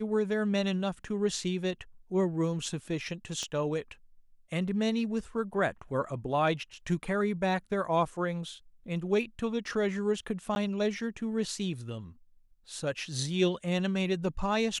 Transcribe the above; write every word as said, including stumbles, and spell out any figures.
Were there men enough to receive it, or room sufficient to stow it? And many with regret were obliged to carry back their offerings, and wait till the treasurers could find leisure to receive them. Such zeal animated the pious